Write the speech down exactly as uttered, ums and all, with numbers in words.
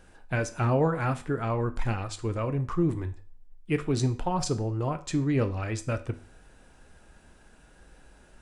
As hour after hour passed without improvement, it was impossible not to realize that the